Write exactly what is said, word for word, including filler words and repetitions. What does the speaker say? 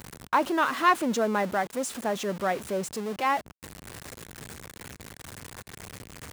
I cannot half enjoy my breakfast without your bright face to look at.